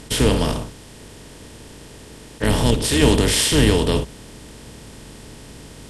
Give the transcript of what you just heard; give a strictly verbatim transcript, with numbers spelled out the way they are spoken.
射马，然后基友的室友的